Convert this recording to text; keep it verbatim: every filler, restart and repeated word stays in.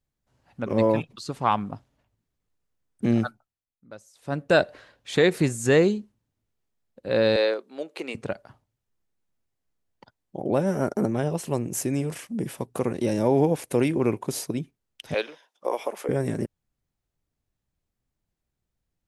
احنا بنتكلم اه. بصفة عامة. امم. بس فانت شايف ازاي آه، ممكن يترقى؟ والله انا معايا اصلا سينيور بيفكر، يعني هو هو في طريقه للقصة دي. حلو. هو حرفيا يعني